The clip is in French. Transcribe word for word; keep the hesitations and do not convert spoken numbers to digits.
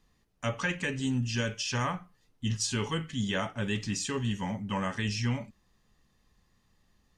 Après Kadinjah Shah, il se replia avec les survivants dans la région